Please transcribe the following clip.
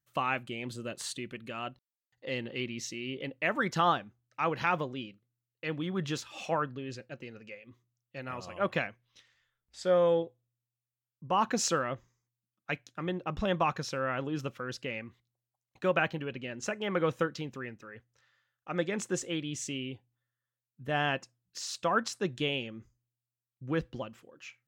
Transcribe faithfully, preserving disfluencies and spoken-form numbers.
five games of that stupid god in A D C, and every time I would have a lead and we would just hard lose it at the end of the game. And I was oh. like, okay, so Bakasura, I, I'm in, I'm playing Bakasura. I lose the first game, go back into it again. Second game, I go thirteen, three and three. I'm against this A D C that starts the game with Bloodforge.